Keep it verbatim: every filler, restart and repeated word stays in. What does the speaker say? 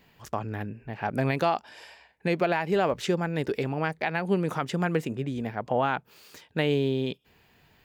ตอนนั้นนะครับดังนั้นก็ในเวลาที่เราแบบเชื่อมั่นในตัวเองมากๆการนักลงทุนมีความเชื่อมั่นเป็นสิ่งที่ดีนะครับเพราะว่าใน